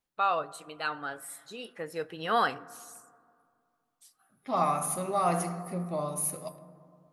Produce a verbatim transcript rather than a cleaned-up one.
Pode me dar umas dicas e opiniões? Posso, lógico que eu posso.